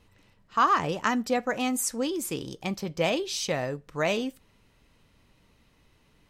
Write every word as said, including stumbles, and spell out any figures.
Hi, I'm Deborah Ann Sweezy, and today's show, Brave